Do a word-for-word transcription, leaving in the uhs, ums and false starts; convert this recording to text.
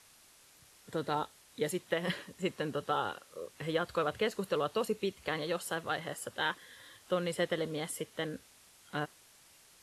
Tota, ja sitten, sitten tota, he jatkoivat keskustelua tosi pitkään ja jossain vaiheessa tämä Tonni Setelimies sitten ää,